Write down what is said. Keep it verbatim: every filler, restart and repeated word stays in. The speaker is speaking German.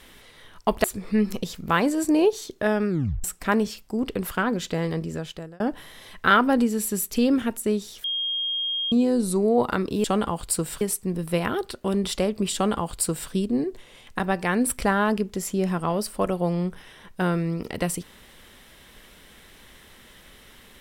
Ob das, hm, ich weiß es nicht, ähm, das kann ich gut in Frage stellen an dieser Stelle, aber dieses System hat sich mir so am ehesten schon auch zufriedensten bewährt und stellt mich schon auch zufrieden, aber ganz klar gibt es hier Herausforderungen, ähm, dass ich